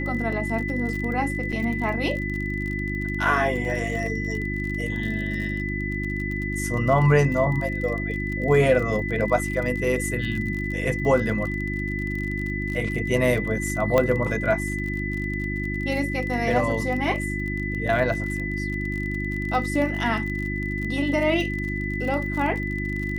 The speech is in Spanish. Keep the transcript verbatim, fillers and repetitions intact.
contra las artes oscuras que tiene Harry? Ay, ay, ay, ay. El... Su nombre no me lo recuerdo, pero básicamente es el es Voldemort. El que tiene pues a Voldemort detrás. ¿Quieres que te dé pero... las opciones? Sí, dame las opciones. Opción A, Gilderoy Lockhart.